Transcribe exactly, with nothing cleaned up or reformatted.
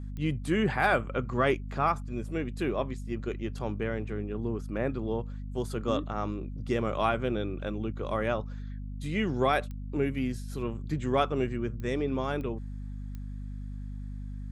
you do have a great cast in this movie too. Obviously, you've got your Tom Berenger and your Louis Mandylor. You've also got mm-hmm. um, Guillermo Ivan and, and Luca Oriel. Do you write movies sort of? Did you write the movie with them in mind, or?